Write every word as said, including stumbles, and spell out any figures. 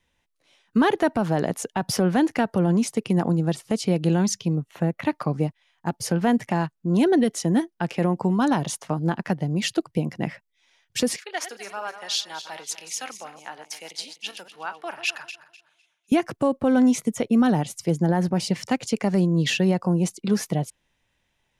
Marta Pawelec, absolwentka polonistyki na Uniwersytecie Jagiellońskim w Krakowie, absolwentka nie medycyny, a kierunku malarstwo na Akademii Sztuk Pięknych. Przez chwilę studiowała też na paryskiej Sorbonie, ale twierdzi, że to była porażka. Jak po polonistyce i malarstwie znalazła się w tak ciekawej niszy, jaką jest ilustracja?